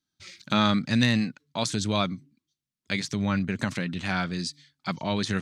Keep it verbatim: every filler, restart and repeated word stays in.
Um, and then also as well, I'm, I guess the one bit of comfort I did have is I've always heard of